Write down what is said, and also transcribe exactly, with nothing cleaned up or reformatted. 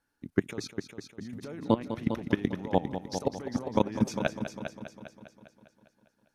Because, because you don't like people being wrong. Stop being wrong on the internet.